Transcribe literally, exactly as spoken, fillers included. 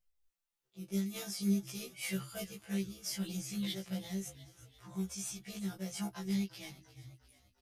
Les dernières unités furent redéployées sur les îles japonaises pour anticiper l'invasion américaine.